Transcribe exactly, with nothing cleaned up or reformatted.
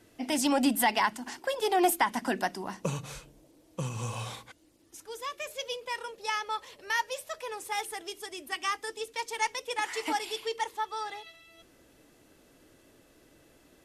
Tesimo di Zagato, quindi non è stata colpa tua. Oh. Oh. Scusate se vi interrompiamo, ma visto che non sei al servizio di Zagato, ti spiacerebbe tirarci fuori di qui, per favore?